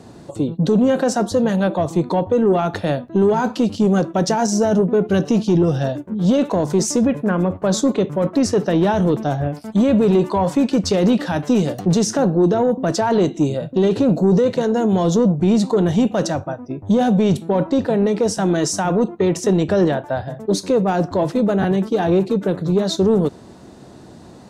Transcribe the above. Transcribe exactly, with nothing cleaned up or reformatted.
दुनिया का सबसे महंगा कॉफी कॉपे लुवाक है। लुवाक की कीमत पचास हजार रूपए प्रति किलो है। ये कॉफी सिविट नामक पशु के पोटी से तैयार होता है। ये बिल्ली कॉफी की चेरी खाती है, जिसका गूदा वो पचा लेती है, लेकिन गूदे के अंदर मौजूद बीज को नहीं पचा पाती। यह बीज पोटी करने के समय साबुत पेट से निकल जाता है। उसके बाद कॉफी बनाने की आगे की प्रक्रिया शुरू होती है।